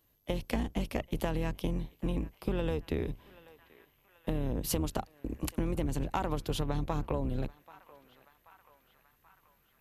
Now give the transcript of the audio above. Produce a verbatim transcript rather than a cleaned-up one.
ehkä, ehkä Italiakin, niin kyllä löytyy ö, semmoista, no miten mä sanon, arvostus on vähän paha klounille.